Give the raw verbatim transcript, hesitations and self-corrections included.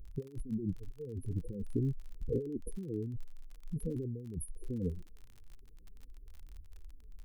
They also been prepared for the question, and when it came, he felt a moment's tremor.